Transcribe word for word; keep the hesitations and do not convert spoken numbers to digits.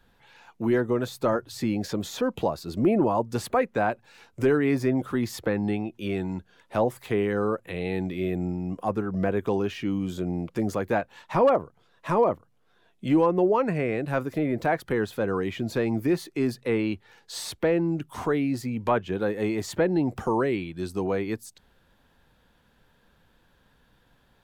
we are going to start seeing some surpluses. Meanwhile, despite that, there is increased spending in healthcare and in other medical issues and things like that. However, however, you on the one hand have the Canadian Taxpayers Federation saying this is a spend crazy budget, a, a spending parade is the way it's